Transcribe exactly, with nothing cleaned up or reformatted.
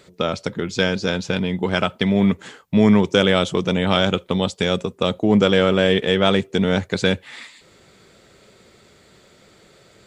Tästä kyllä se, se, se niin kuin herätti mun, mun uteliaisuuteni ihan ehdottomasti, ja tota, kuuntelijoille ei, ei välittynyt ehkä se